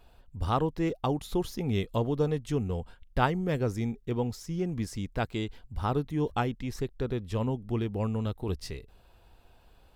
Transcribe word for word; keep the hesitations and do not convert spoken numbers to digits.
ভারতে আউটসোর্সিংয়ে অবদানের জন্য টাইম ম্যাগাজিন এবং সিএনবিসি তাকে "ভারতীয় আইটি সেক্টরের জনক" বলে বর্ণনা করেছে।